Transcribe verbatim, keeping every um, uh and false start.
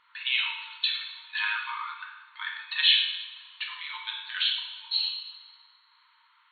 appealed to Navon by petition to reopen their schools.